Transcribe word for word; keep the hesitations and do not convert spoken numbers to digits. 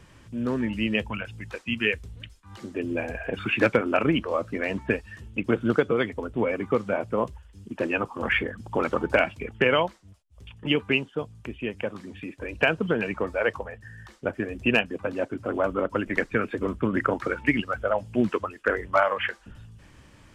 non in linea con le aspettative del, suscitate dall'arrivo a Firenze di questo giocatore che, come tu hai ricordato, l'italiano conosce con le proprie tasche. Però io penso che sia il caso di insistere. Intanto bisogna ricordare come la Fiorentina abbia tagliato il traguardo della qualificazione al secondo turno di Conference League, ma sarà un punto con il Ferencváros